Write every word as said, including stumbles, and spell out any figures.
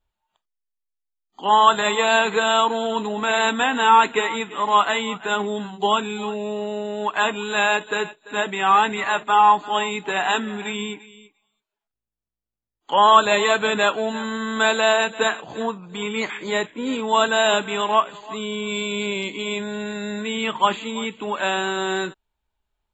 قال يا هارون ما منعك إذ رأيتهم ضلوا ألا تتبعني أفعصيت أمري قال يا ابن أم لا تأخذ بلحيتي ولا برأسي إني خشيت أن